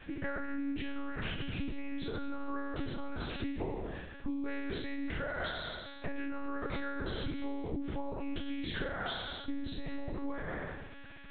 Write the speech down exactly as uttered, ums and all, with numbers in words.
fear and generosity means a number of dishonest people who live in traps, and a number of careless people who fall into these traps in the same old way.